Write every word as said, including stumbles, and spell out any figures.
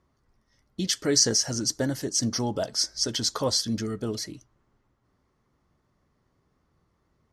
Each process has its benefits and drawbacks, such as cost and durability.